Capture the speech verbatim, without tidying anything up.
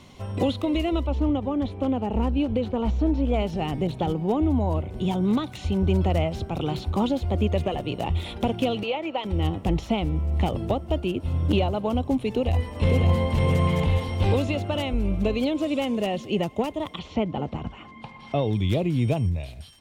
Us convidem a passar una bona estona de ràdio des de la senzillesa, des del bon humor i el màxim d'interès per les coses petites de la vida, perquè al diari d'Anna pensem que al pot petit hi ha la bona confitura. Us hi esperem de dilluns a divendres i de quatre a set de la tarda. El diari d'Anna.